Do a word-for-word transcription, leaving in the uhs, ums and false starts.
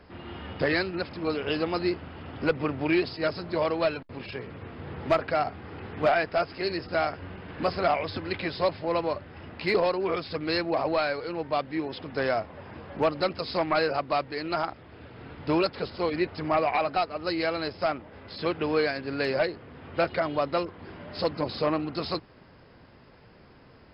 tayan naftigooda ciidamadii la burburiyay siyaasadii hore waa la burshay marka waxay taas keenaysaa maslaxa cusub ninkii soo fuulaba kii hore wuxuu sameeyay wax waayo inuu baabiyo isku dayaa war danta Soomaaliyeed ha baabiinaha dawlad kasto idin timaado calaqaad aad la yeelanaysaan soo dhaweeyaan idin leeyahay dalkan waa dal soddon sano muddo